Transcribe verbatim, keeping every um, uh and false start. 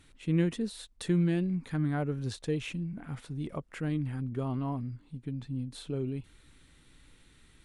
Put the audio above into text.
She noticed two men coming out of the station after the up train had gone on. He continued slowly.